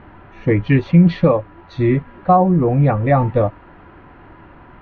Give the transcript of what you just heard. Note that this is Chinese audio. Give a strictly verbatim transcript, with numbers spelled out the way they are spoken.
水质清澈及高溶氧量的